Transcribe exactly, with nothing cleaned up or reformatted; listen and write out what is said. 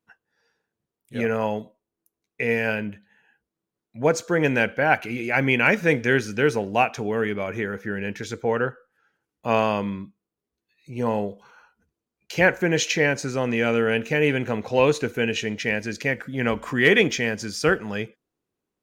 yeah. you know, and what's bringing that back? I mean, I think there's, there's a lot to worry about here. If you're an Inter supporter, um, you know, can't finish chances on the other end, can't even come close to finishing chances, can't, you know, creating chances, certainly.